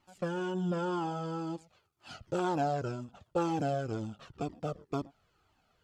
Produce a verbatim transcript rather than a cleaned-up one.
Found love. Ba-da-da, ba-da-da, ba-ba-ba.